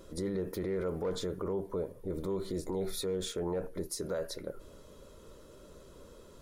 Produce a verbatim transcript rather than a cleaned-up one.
Делили три рабочих группы, и в двух из них все еще нет председателя.